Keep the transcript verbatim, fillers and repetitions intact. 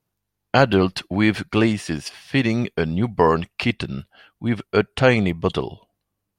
Adult with glasses feeding a newborn kitten with a tiny bottle.